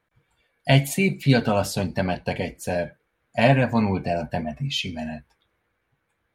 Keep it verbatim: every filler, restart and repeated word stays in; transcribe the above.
Egy szép fiatalasszonyt temettek egyszer, erre vonult el a temetési menet.